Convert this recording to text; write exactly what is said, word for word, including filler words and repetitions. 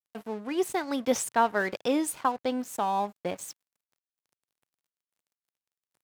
I've recently discovered is helping solve this.